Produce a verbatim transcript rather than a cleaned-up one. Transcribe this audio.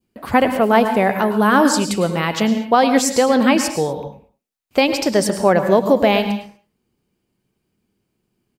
Credit for Life Fair allows you to imagine while you're still in high school. Thanks to the support of local bank,